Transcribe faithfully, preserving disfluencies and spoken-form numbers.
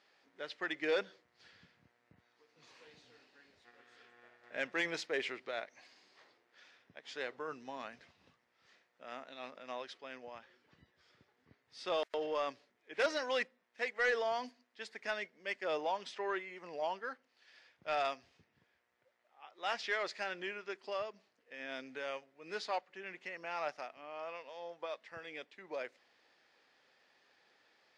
That's pretty good. And bring the spacers back. Actually, I burned mine, uh, and, I'll, and I'll explain why. So um, it doesn't really take very long, just to kind of make a long story even longer. Um, last year I was kind of new to the club, and uh, when this opportunity came out, I thought, oh, I don't know about turning a two by four.